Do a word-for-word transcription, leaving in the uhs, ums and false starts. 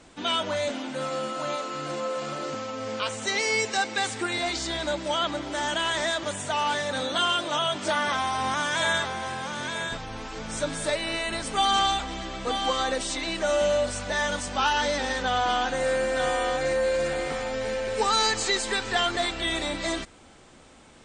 My window, I see the best creation of woman that I ever saw in a long, long time. Some say it is wrong, but what if she knows that I'm spying on her? Would she strip down naked and